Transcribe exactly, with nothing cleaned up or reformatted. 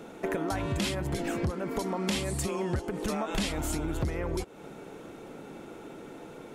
Like dance, be running for my man team, ripping through my pants seams, man. We